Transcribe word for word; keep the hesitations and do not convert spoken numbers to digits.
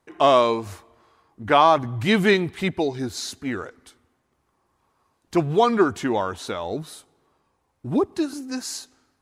of God giving people his Spirit, to wonder to ourselves, what does this